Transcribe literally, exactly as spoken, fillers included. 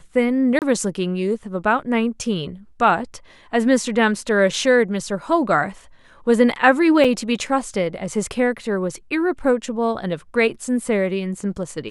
thin, nervous-looking youth of about nineteen, but, as Mister Dempster assured Mister Hogarth, was in every way to be trusted, as his character was irreproachable and of great sincerity and simplicity.